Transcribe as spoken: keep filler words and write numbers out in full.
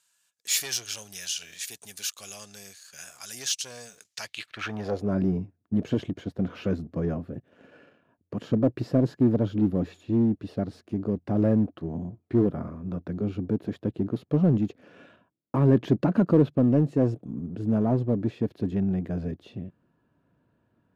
świeżych żołnierzy, świetnie wyszkolonych, ale jeszcze takich, którzy nie zaznali, nie przeszli przez ten chrzest bojowy. Potrzeba pisarskiej wrażliwości i pisarskiego talentu, pióra do tego, żeby coś takiego sporządzić. Ale czy taka korespondencja znalazłaby się w codziennej gazecie?